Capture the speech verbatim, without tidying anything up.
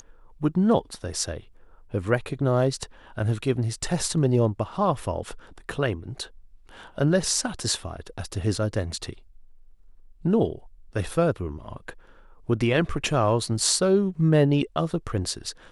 would not, they say, have recognised and have given his testimony on behalf of the claimant unless satisfied as to his identity. Nor, they further remark, would the Emperor Charles and so many other princes